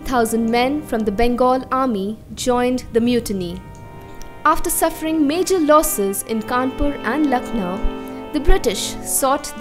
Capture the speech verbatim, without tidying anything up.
thousand men from the Bengal army joined the mutiny. After suffering major losses in Kanpur and Lucknow, the British sought